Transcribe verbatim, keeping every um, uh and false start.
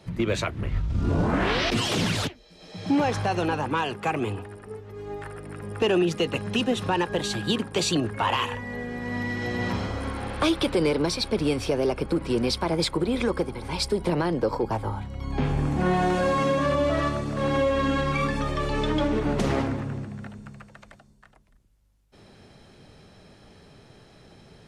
y besarme. No ha estado nada mal, Carmen. Pero mis detectives van a perseguirte sin parar. Hay que tener más experiencia de la que tú tienes para descubrir lo que de verdad estoy tramando, jugador.